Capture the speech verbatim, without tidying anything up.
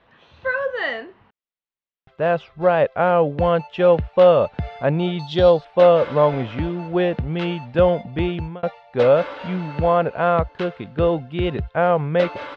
Frozen! That's right, I want your fur. I need your fur, long as you with me, don't be mucker. You want it, I'll cook it, go get it, I'll make it.